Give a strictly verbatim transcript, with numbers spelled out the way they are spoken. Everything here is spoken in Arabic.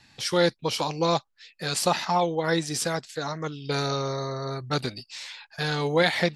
شوية ما شاء الله آه، صحة وعايز يساعد في عمل آه، بدني. آه، واحد